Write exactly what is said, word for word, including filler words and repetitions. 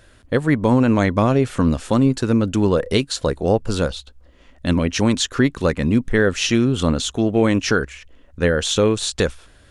Every bone in my body, from the funny to the medulla, aches like all possessed, and my joints creak like a new pair of shoes on a schoolboy in church. They are so stiff.